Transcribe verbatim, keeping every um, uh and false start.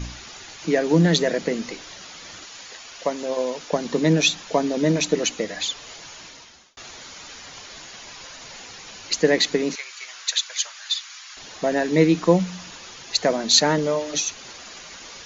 y algunas de repente, cuando, cuanto menos, cuando menos te lo esperas. Esta es la experiencia que tienen muchas personas. Van al médico, estaban sanos,